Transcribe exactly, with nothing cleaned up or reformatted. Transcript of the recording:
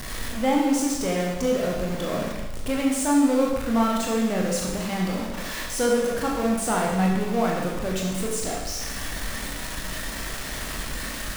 Then Missus Dale did open the door, giving some little premonitory notice with the handle, so that the couple inside might be warned of approaching footsteps.